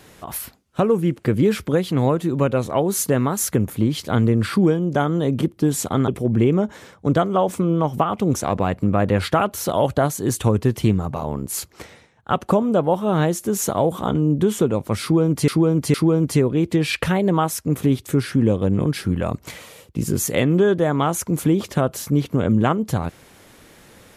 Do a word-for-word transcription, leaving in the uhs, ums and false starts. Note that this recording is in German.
Hallo Wiebke, wir sprechen heute über das Aus der Maskenpflicht an den Schulen. Dann gibt es an Probleme und dann laufen noch Wartungsarbeiten bei der Stadt. Auch das ist heute Thema bei uns. Ab kommender Woche heißt es auch an Düsseldorfer Schulen, Schulen, Schulen theoretisch keine Maskenpflicht für Schülerinnen und Schüler. Dieses Ende der Maskenpflicht hat nicht nur im Landtag